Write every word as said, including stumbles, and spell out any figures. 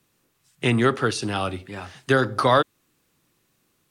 in your personality. Yeah. There are guards